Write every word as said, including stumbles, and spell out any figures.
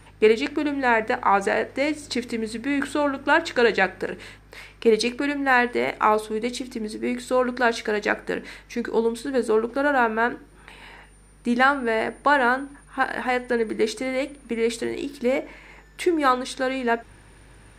Gelecek bölümlerde Azade çiftimizi büyük zorluklar çıkaracaktır. Gelecek bölümlerde Asude çiftimizi büyük zorluklar çıkaracaktır. Çünkü olumsuz ve zorluklara rağmen Dilan ve Baran hayatlarını birleştirerek birleştiren ikili tüm yanlışlarıyla